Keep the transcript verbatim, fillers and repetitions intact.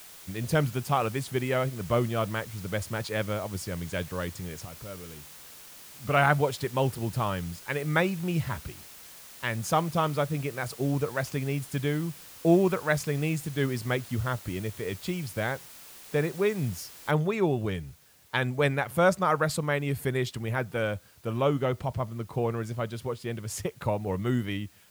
In terms of the title of this video, I think the Boneyard match was the best match ever. Obviously, I'm exaggerating, it's hyperbole. But I have watched it multiple times, and it made me happy. And sometimes I think it, that's all that wrestling needs to do. All that wrestling needs to do is make you happy. And if it achieves that, then it wins. And we all win. And when that first night of WrestleMania finished and we had the, the logo pop up in the corner as if I just watched the end of a sitcom or a movie,